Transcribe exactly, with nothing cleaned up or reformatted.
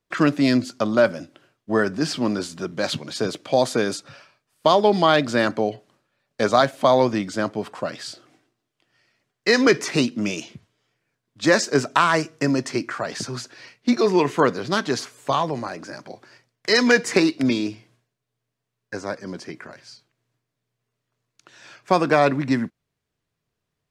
Corinthians eleven, where this one is the best one. It says, Paul says, follow my example as I follow the example of Christ. Imitate me just as I imitate Christ. So he goes a little further. It's not just follow my example. Imitate me as I imitate Christ. Father God, we give you